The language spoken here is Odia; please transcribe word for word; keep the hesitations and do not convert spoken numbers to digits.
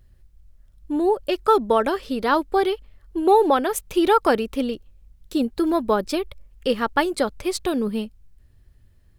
ମୁଁ ଏକ ବଡ଼ ହୀରା ଉପରେ ମୋ ମନ ସ୍ଥିର କରିଥିଲି, କିନ୍ତୁ ମୋ ବଜେଟ୍ ଏହା ପାଇଁ ଯଥେଷ୍ଟ ନୁହେଁ।